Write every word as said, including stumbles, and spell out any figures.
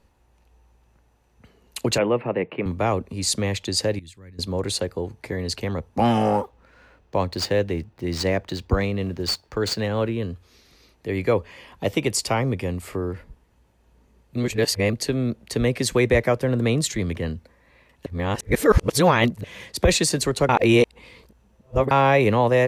which I love how that came about. He smashed his head. He was riding his motorcycle, carrying his camera. Bonked his head. They they zapped his brain into this personality, and there you go. I think it's time again for game to to make his way back out there into the mainstream again. Especially since we're talking about A I and all that.